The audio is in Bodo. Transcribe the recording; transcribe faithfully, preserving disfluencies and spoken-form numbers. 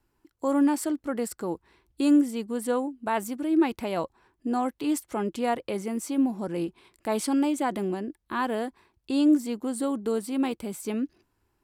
अरुणाचल प्रदेशखौ इं जिगुजौ बाजिब्रै मायथाइयाव नर्थ ईस्ट फ्रन्टियार एजेन्सि महरै गायसननाय जादोंमोन आरो इं जिगुजौ द'जि मायथाइसिम